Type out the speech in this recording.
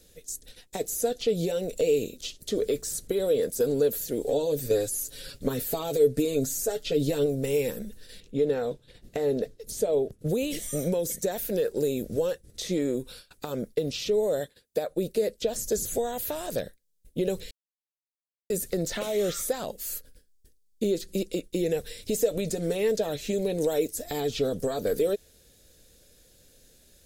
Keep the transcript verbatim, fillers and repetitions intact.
At such a young age, to experience and live through all of this, my father being such a young man, you know, and so we most definitely want to um, ensure that we get justice for our father. You know, his entire self. He, he, you know, he said, we demand our human rights as your brother. There